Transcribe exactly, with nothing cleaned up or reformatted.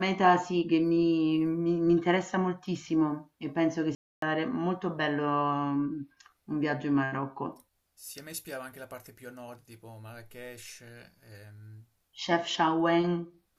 Meta sì, che mi, mi- mi interessa moltissimo e penso che sia molto bello mm, un viaggio in Marocco. Sì, a me ispirava anche la parte più a nord, tipo Marrakesh. ehm, Chef Shawen,